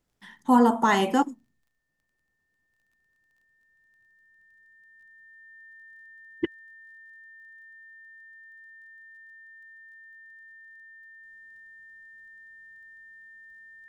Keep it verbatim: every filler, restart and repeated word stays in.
พอเราไปก็